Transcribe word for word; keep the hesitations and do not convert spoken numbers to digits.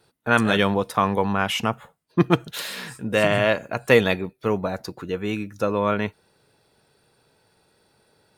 Nem nagyon volt hangom másnap, de hát tényleg próbáltuk ugye végigdalolni.